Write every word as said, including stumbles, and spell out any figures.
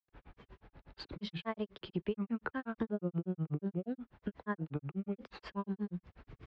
Смешарики, пенька, надо думать самому.